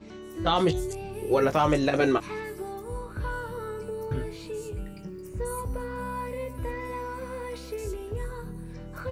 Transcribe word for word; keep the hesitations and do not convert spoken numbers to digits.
طعم ولا طعم اللبن مع